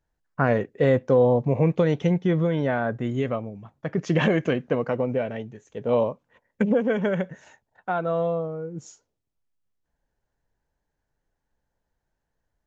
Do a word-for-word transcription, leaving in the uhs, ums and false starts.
はい。えっと、もう本当に研究分野で言えばもう全く違うと言っても過言ではないんですけど、あの、